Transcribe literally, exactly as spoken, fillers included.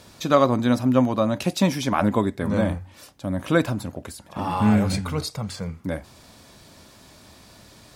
치다가 던지는 삼 점보다는 캐치앤슛이 많을 거기 때문에 네. 저는 클레이 탐슨을 꼽겠습니다. 아, 음. 역시 클러치 탐슨. 네.